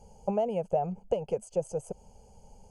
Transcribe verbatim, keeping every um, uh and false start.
Many of them think it's just a